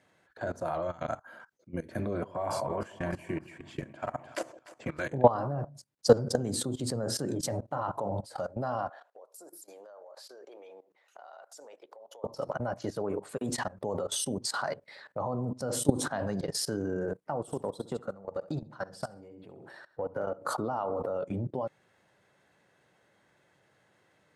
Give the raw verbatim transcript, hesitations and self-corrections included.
太杂乱了，每天都得花好多时间去去检查，挺累的。哇，那整整理数据真的是一项大工程。那我自己呢，我是一名呃自媒体工作者嘛，那其实我有非常多的素材，然后这素材呢也是到处都是，就可能我的硬盘上也有，我的 cloud 我的云端。